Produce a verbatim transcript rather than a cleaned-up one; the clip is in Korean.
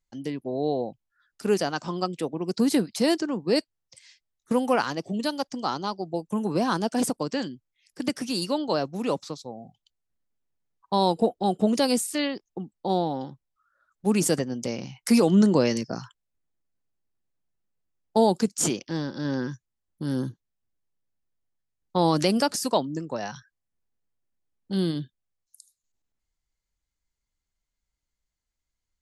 만들고 그러잖아, 관광 쪽으로. 도대체 쟤네들은 왜 그런 걸 안 해? 공장 같은 거 안 하고 뭐 그런 거 왜 안 할까 했었거든. 근데 그게 이건 거야. 물이 없어서. 어, 고, 어 공장에 쓸, 어, 물이 있어야 되는데. 그게 없는 거야, 내가. 어, 그치. 응, 응, 응. 어, 냉각수가 없는 거야. 응,